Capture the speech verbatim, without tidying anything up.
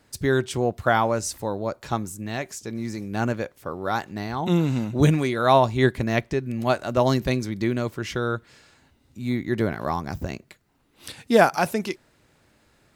spiritual prowess for what comes next and using none of it for right now mm-hmm. when we are all here connected and what the only things we do know for sure, you, you're doing it wrong, I think. Yeah, I think it